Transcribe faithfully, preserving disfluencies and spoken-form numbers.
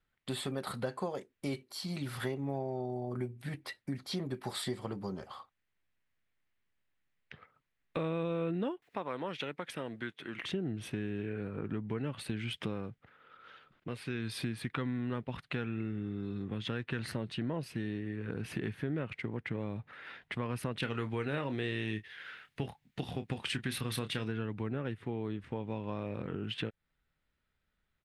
de se mettre d'accord. Est-il vraiment le but ultime de poursuivre le bonheur? Euh, non, pas vraiment. Je dirais pas que c'est un but ultime. C'est euh, le bonheur, c'est juste, euh, ben, c'est c'est c'est comme n'importe quel, ben, je dirais quel sentiment. C'est euh, c'est éphémère. Tu vois, tu vas tu vas ressentir le bonheur, mais pour pour pour que tu puisses ressentir déjà le bonheur, il faut il faut avoir, euh, je dirais